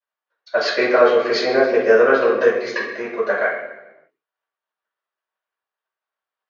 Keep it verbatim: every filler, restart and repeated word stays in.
Adscrit a les oficines liquidadores del dret districtiu hipotecari.